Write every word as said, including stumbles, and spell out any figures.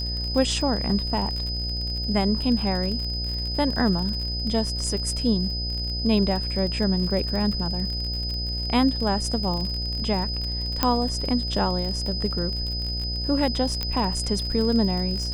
was short and fat. Then came Harry, then Irma, just sixteen, named after a German great-grandmother, and last of all, Jack, tallest and jolliest of the group, who had just passed his preliminaries.